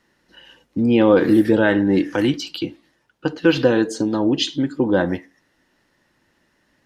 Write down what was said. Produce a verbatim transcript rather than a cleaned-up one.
Неолиберальные политики подтверждаются научными кругами.